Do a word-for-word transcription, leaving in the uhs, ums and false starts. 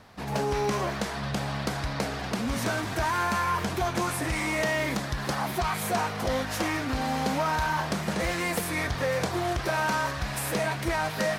No jantar todos riem, a farsa continua. Ele se pergunta, será que a verdade